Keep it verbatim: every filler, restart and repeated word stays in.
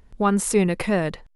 One soon occurred.